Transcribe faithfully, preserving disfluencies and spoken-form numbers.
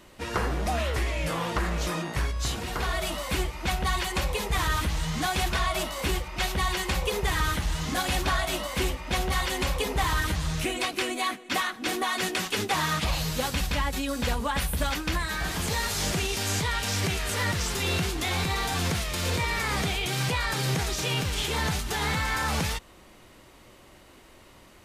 너는 좀 같이 말이 그냥 날로 느낀다. 너의 말이 그냥 날로 느낀다. 너의 말이 그냥 날로 느낀다. 그냥 그냥 나는 날로 느낀다. 여기까지 혼자 왔어 나. Touch me, touch me, touch me now. 나를 감동시켜봐.